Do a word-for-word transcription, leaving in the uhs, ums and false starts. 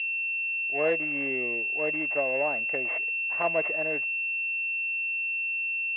Where do you where do you draw the line? Because how much energy